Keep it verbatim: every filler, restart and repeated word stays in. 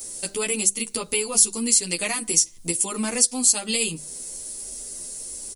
actuar en estricto apego a su condición de garantes, de forma responsable e